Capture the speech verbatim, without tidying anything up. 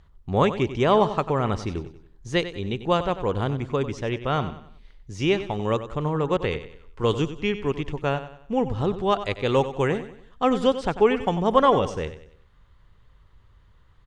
মই কেতিয়াও আশা কৰা নাছিলো যে এনেকুৱা এটা প্ৰধান বিষয় বিচাৰি পাম যিয়ে সংৰক্ষণৰ লগতে প্ৰযুক্তিৰ প্ৰতি থকা মোৰ ভালপোৱা একেলগ কৰে আৰু য'ত চাকৰিৰ সম্ভাৱনাও আছে।